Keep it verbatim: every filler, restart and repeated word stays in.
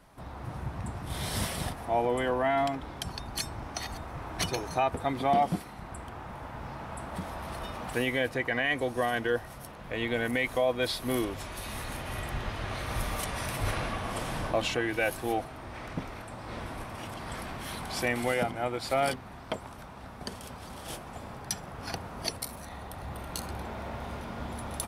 all the way around until the top comes off. Then you're going to take an angle grinder and you're going to make all this smooth. I'll show you that tool. Same way on the other side.